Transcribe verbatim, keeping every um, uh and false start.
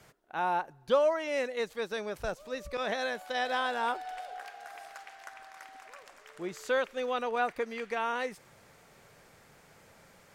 Uh, Dorian is visiting with us. Please go ahead and stand on up. We certainly want to welcome you guys.